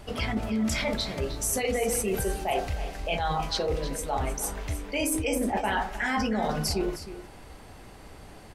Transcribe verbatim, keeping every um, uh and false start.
We can intentionally sow those seeds of faith in our children's lives. This isn't about adding on to